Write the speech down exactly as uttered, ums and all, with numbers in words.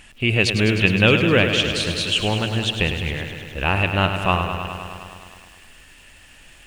He has moved in no direction since this woman has been here that I have not followed.